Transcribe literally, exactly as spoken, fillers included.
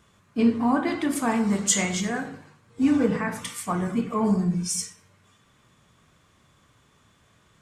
In order to find the treasure, you will have to follow the omens.